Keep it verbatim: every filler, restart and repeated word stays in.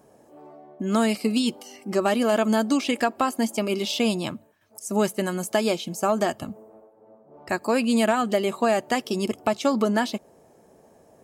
Но их вид говорил о равнодушии к опасностям и лишениям, свойственным настоящим солдатам. Какой генерал для лихой атаки не предпочел бы наших